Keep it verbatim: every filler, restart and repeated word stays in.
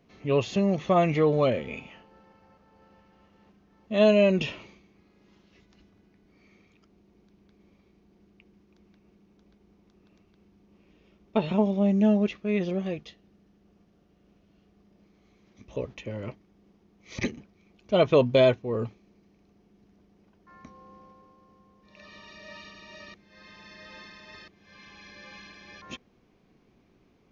You'll soon find your way. And, and but how will I know which way is right? Poor Tara. Kind of feel bad for her.